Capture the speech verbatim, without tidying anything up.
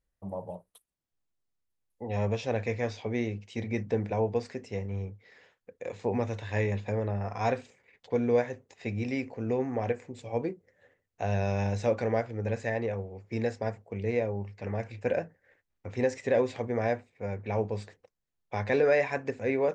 مع بعض. يا باشا أنا كده كده صحابي كتير جدًا بيلعبوا باسكت يعني فوق ما تتخيل فاهم، أنا عارف كل واحد في جيلي كلّهم عارفهم صحابي، آآ سواء كانوا معايا في المدرسة يعني أو في ناس معايا في الكلية أو كانوا معايا في الفرقة، ففي ناس كتير أوي صحابي معايا ف بيلعبوا باسكت، فهاكلم أي حد في أي وقت